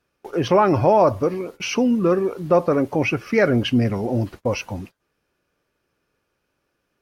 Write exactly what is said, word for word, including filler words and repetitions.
Blauw is lang hâldber sûnder dat der in konservearringsmiddel oan te pas komt.